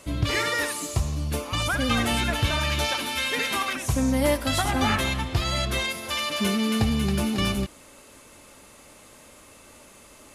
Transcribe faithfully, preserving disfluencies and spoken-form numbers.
Se me costó.